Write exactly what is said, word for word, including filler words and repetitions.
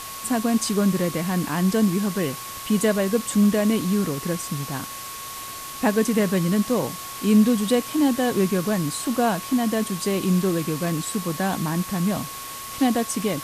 사관 직원들에 대한 안전 위협을 비자 발급 중단의 이유로 들었습니다. 바거지 대변인은 또 인도 주재 캐나다 외교관 수가 캐나다 주재 인도 외교관 수보다 많다며 캐나다 측에